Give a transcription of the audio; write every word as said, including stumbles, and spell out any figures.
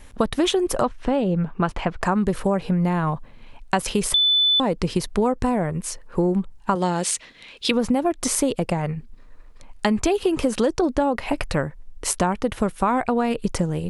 What visions of fame must have come before him now, as he said goodbye to his poor parents, whom, alas, he was never to see again, and taking his little dog Hector, started for far-away Italy.